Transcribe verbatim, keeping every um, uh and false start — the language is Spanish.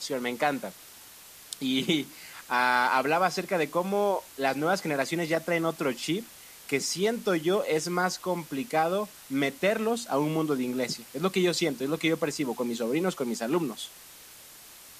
me encanta. Y uh, hablaba acerca de cómo las nuevas generaciones ya traen otro chip que siento yo es más complicado meterlos a un mundo de inglés. Es lo que yo siento, es lo que yo percibo con mis sobrinos, con mis alumnos.